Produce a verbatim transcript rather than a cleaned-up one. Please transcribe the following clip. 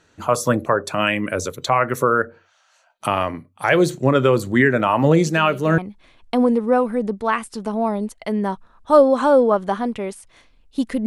hustling part-time as a photographer. Um, I was one of those weird anomalies now I've learned. And when the roe heard the blast of the horns and the ho-ho of the hunters, he could